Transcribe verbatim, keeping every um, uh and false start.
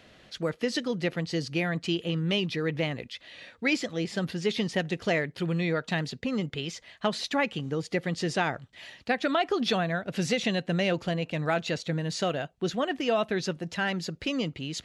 where physical differences guarantee a major advantage. Recently, some physicians have declared through a New York Times opinion piece how striking those differences are. Doctor Michael Joyner, a physician at the Mayo Clinic in Rochester, Minnesota, was one of the authors of the Times opinion piece